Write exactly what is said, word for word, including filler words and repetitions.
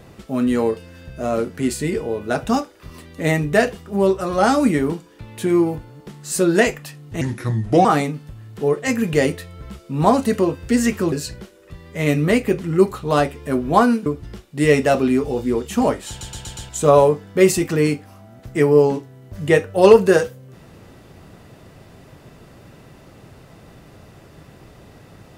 on your uh, P C or laptop, and that will allow you to select and combine or aggregate multiple physicals and make it look like a one D A W of your choice. So basically it will get all of the